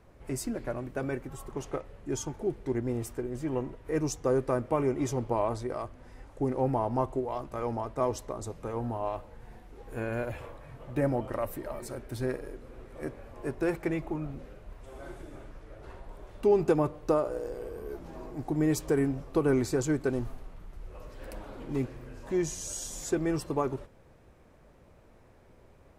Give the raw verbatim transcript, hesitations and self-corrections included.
Ei silläkään ole mitään merkitystä, koska jos on kulttuuriministeri, niin silloin edustaa jotain paljon isompaa asiaa kuin omaa makuaan tai omaa taustaansa tai omaa äh, demografiaansa. Että, se, et, että ehkä niin kuin tuntematta äh, kun ministerin todellisia syitä, niin, niin kyllä se minusta vaikuttaa